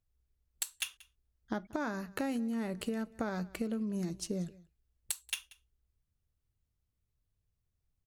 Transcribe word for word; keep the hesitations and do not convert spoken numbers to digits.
Apar ka inyayo ki apar kelo mia acel.